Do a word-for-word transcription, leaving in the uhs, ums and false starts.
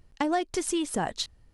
I like to see such.